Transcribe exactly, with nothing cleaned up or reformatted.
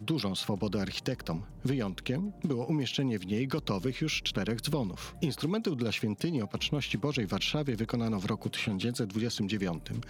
dużą swobodę architektom. Wyjątkiem było umieszczenie w niej gotowych już czterech dzwonów. Instrumentów dla Świątyni Opatrzności Bożej w Warszawie wykonano w roku tysiąc dziewięćset dwudziestym dziewiątym.